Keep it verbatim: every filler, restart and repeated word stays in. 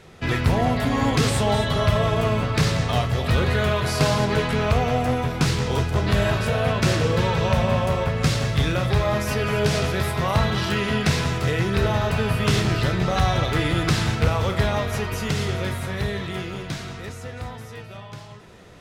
Les contours de son corps, à contre-cœur semble éclore. Aux premières heures de l'aurore, il la voit s'élever fragile, et il la devine, jeune ballerine, la regarde s'étirer féline, et s'élance dans